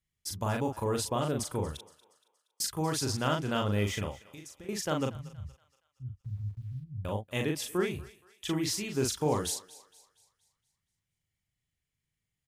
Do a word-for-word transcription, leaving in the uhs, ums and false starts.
Bible Correspondence Course. This course is non-denominational. It's based on the Bible, and it's free. To receive this course,